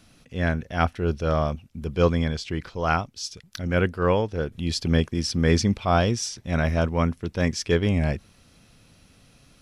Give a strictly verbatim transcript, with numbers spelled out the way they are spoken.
And after the the building industry collapsed, I met a girl that used to make these amazing pies, and I had one for Thanksgiving, and I